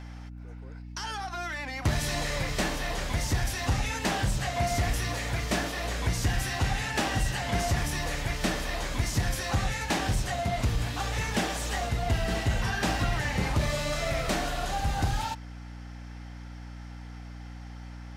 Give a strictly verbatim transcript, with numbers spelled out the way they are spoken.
Go for it. I love her anyway.